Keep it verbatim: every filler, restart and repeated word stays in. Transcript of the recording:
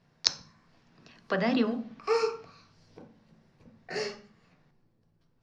Подарю.